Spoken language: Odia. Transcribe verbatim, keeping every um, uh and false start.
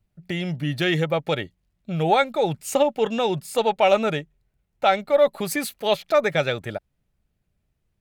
ଟିମ୍ ବିଜୟୀ ହେବା ପରେ ନୋଆଙ୍କ ଉତ୍ସାହପୂର୍ଣ୍ଣ ଉତ୍ସବ ପାଳନରେ ତାଙ୍କର ଖୁସି ସ୍ପଷ୍ଟ ଦେଖାଯାଉଥିଲା।